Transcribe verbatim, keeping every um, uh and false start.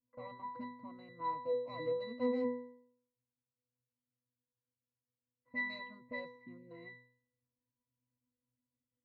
Ela não cantou nem nada. Olha, mas eu estava foi mesmo péssimo, né?